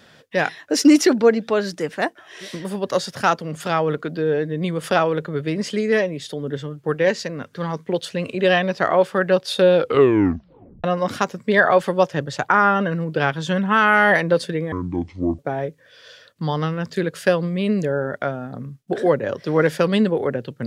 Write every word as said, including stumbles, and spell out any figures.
Ja. Dat is niet zo body positive, hè? Bijvoorbeeld als het gaat om vrouwelijke, de, de nieuwe vrouwelijke bewindslieden. En die stonden dus op het bordes. En toen had plotseling iedereen het erover dat ze... Oh. En dan, dan gaat het meer over wat hebben ze aan en hoe dragen ze hun haar en dat soort dingen. En dat wordt bij mannen natuurlijk veel minder uh, beoordeeld. Er worden veel minder beoordeeld op hun